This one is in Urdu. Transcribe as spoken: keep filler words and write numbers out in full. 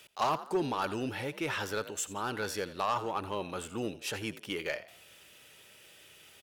آپ کو معلوم ہے کہ حضرت عثمان رضی اللہ عنہ مظلوم شہید کیے گئے۔